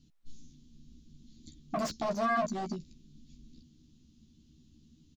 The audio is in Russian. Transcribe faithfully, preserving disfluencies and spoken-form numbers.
Господин Медведев.